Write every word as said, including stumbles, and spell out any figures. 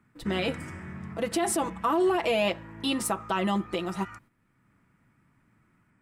mig. Och det känns som alla är insatta i någonting och så här.